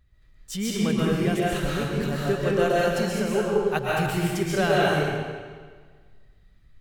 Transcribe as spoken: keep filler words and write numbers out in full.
चीनमधील या स्थानिक खाद्यपदार्थाची चव अगदी विचित्र आहे.